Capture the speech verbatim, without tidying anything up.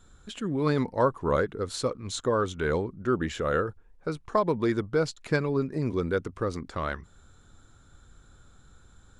Mister William Arkwright of Sutton Scarsdale, Derbyshire, has probably the best kennel in England at the present time.